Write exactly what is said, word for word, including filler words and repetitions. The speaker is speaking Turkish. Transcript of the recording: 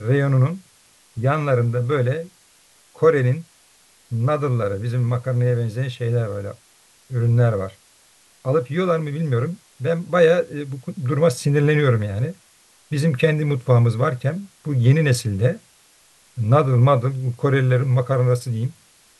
reyonunun yanlarında böyle Kore'nin noodle'ları, bizim makarnaya benzeyen şeyler, böyle ürünler var. Alıp yiyorlar mı bilmiyorum. Ben bayağı e, bu duruma sinirleniyorum yani. Bizim kendi mutfağımız varken bu yeni nesilde noodle, noodle, bu Korelilerin makarnası diyeyim.